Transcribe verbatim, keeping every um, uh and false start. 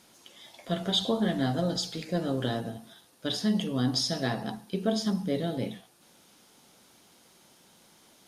Per Pasqua granada, l'espiga daurada; per Sant Joan, segada, i per Sant Pere, l'era.